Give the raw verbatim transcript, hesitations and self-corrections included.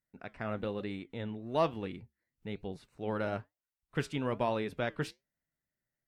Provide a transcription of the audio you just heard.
accountability in lovely Naples, Florida. Christina Robali is back. Christ-